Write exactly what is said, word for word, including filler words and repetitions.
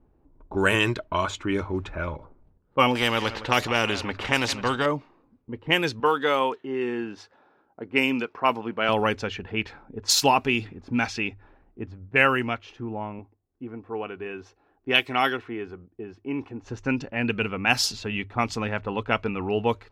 Grand Austria Hotel. Final game I'd like to talk about is Mechanisburgo. Mechanisburgo is a game that probably by all rights I should hate. It's sloppy, it's messy, it's very much too long, even for what it is. The iconography is a, is inconsistent and a bit of a mess, so you constantly have to look up in the rulebook